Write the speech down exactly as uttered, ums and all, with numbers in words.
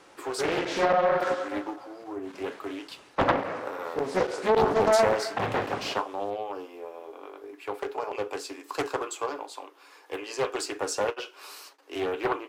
Faussette, je buvais beaucoup, elle était alcoolique. Euh, c'est quelqu'un de charmant, et, euh, et puis en fait, ouais, on a passé des très très bonnes soirées ensemble. Elle me disait un peu ses passages, et euh, l'ironie